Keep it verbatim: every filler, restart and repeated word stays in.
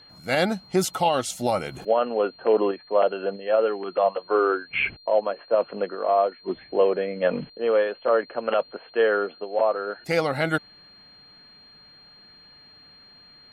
Then his car's flooded. One was totally flooded and the other was on the verge. All my stuff in the garage was floating, and anyway, it started coming up the stairs, the water. Taylor Hendricks